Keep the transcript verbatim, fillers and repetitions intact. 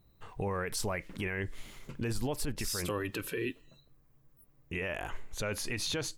or it's like, you know, there's lots of different story defeat. Yeah, so it's it's just